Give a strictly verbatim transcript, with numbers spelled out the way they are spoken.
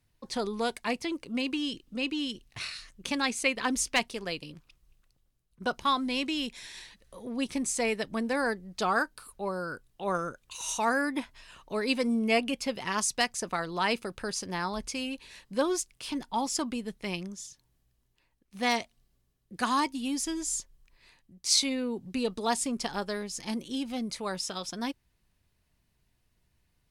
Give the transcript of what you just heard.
to look, I think maybe, maybe, can I say that I'm speculating? But Paul, maybe we can say that when there are dark or or hard or even negative aspects of our life or personality, those can also be the things that God uses to be a blessing to others and even to ourselves. And I